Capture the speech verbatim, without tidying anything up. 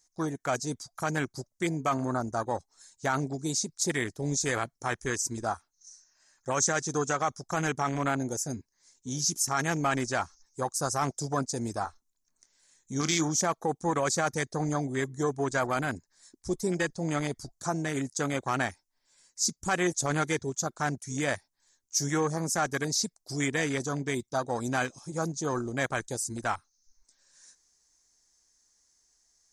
십구 일까지 북한을 국빈 방문한다고 양국이 십칠 일 동시에 발표했습니다. 러시아 지도자가 북한을 방문하는 것은 이십사 년 만이자 역사상 두 번째입니다. 유리 우샤코프 러시아 대통령 외교보좌관은 푸틴 대통령의 북한 내 일정에 관해 십팔 일 저녁에 도착한 뒤에 주요 행사들은 십구 일에 예정돼 있다고 이날 현지 언론에 밝혔습니다.